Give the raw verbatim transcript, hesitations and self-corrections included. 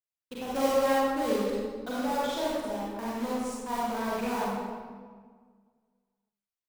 If I don't have food, I don't have shelter, I must have my drum.